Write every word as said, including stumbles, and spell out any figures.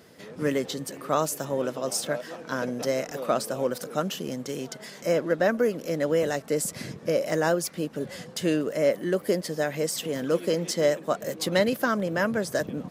religions across the whole of Ulster and uh, across the whole of the country indeed. Uh, remembering in a way like this uh, allows people to uh, look into their history and look into what, to many family members that